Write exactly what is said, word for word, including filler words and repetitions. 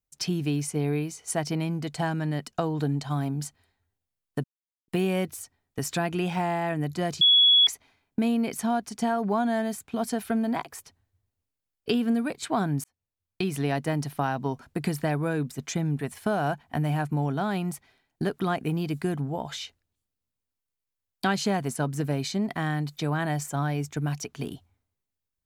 T V series set in indeterminate olden times. The beards, the straggly hair and the dirty mean it's hard to tell one earnest plotter from the next. Even the rich ones, easily identifiable because their robes are trimmed with fur and they have more lines, look like they need a good wash. I share this observation, and Joanna sighs dramatically.